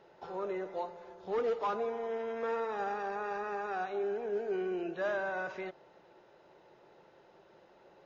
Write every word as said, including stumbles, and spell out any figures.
خلق, خلق من ماء دافق